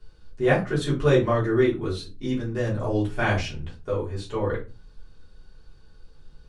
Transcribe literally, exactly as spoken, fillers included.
The actress who played Marguerite was even then old-fashioned, though historic.